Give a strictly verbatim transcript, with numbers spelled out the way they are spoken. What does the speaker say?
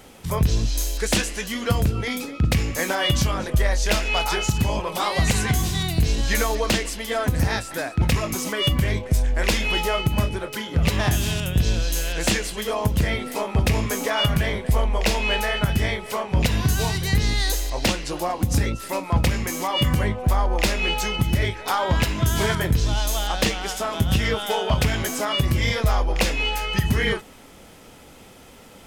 From cause sister, you don't need it. And I ain't trying to gash up, I just call them how I see. You know what makes me unhappy? That when brothers make babies and leave a young mother to be a pastor. And since we all came from a woman, got our name from a woman, and I came from a woman, I wonder why we take from our women, why we rape our women, do we hate our women? I think it's time to kill for our women, time to heal our women, be real.